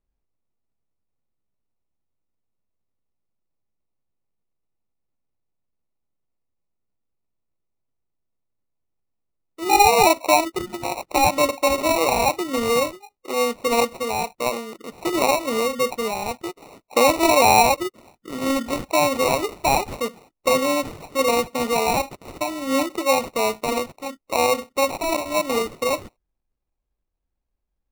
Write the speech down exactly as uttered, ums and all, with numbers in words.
Não, eu compro no mercado, ele congelado mesmo, o filé de tilápia, o filé mesmo da tilápia, congelado e descongelo e faço. Todos os filés congelados são muito gostosos, parece que é de peixaria mesmo, né?